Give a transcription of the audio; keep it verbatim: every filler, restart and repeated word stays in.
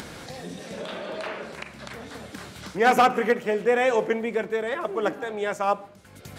मियां साहब क्रिकेट खेलते रहे, ओपन भी करते रहे, आपको लगता है मियां साहब